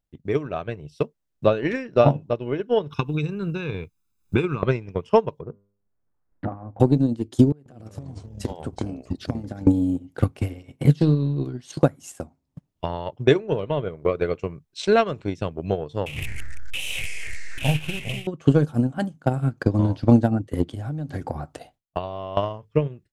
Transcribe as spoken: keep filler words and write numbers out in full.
매운 라멘이 있어? 나 일, 난 어, 나도 일본 가보긴 했는데 매운 라멘 있는 건 처음 봤거든. 아, 거기는 이제 기호에 따라서 이제 어. 조금 주방장이 그렇게 해줄 수가 있어. 아, 매운 건 얼마나 매운 거야? 내가 좀 신라면 그 이상 못 먹어서. 어, 그래도 조절 가능하니까 그거는 어. 주방장한테 얘기하면 될 것 같아. 아, 그럼